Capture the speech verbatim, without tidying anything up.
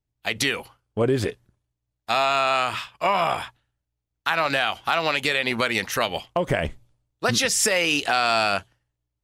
I do. What is it? Uh, oh, I don't know. I don't want to get anybody in trouble. Okay. Let's just say uh,